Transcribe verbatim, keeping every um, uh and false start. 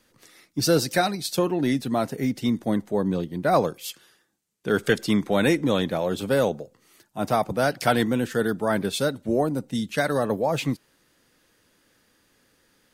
He says the county's total needs amount to eighteen point four million dollars. There are fifteen point eight million dollars available. On top of that, County Administrator Brian Dissett warned that the chatter out of Washington